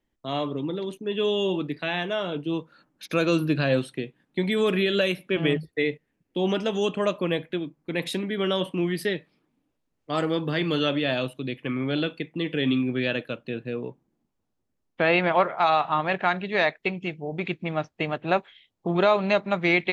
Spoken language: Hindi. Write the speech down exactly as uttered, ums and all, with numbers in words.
हाँ ब्रो, मतलब उसमें जो दिखाया है ना, जो स्ट्रगल्स दिखाए उसके, क्योंकि वो रियल लाइफ पे हम्म। बेस्ड थे, तो मतलब वो थोड़ा कनेक्टिव कनेक्शन भी बना उस मूवी से। और वो भाई मजा भी आया उसको देखने में, मतलब कितनी ट्रेनिंग वगैरह करते थे वो। सही में। और आ, आमिर खान की जो एक्टिंग थी वो भी कितनी मस्त थी, मतलब पूरा उनने अपना वेट